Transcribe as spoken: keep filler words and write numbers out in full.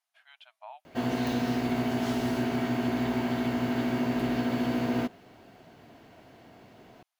führte Bauprozess.